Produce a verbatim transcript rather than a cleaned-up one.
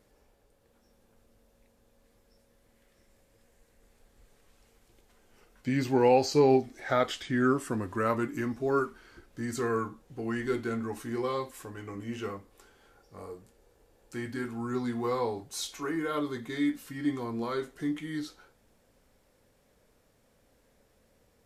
These were also hatched here from a gravid import. These are Boiga dendrophila from Indonesia. Uh, they did really well. Straight out of the gate, feeding on live pinkies.